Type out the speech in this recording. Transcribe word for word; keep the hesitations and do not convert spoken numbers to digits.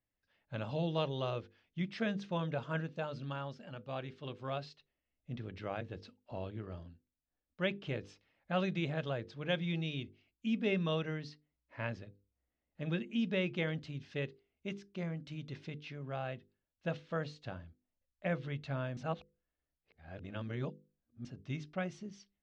and a whole lot of love, you transformed one hundred thousand miles and a body full of rust into a drive that's all your own. Brake kits, L E D headlights, whatever you need, eBay Motors has it. And with eBay Guaranteed Fit, it's guaranteed to fit your ride the first time, every time. At these prices,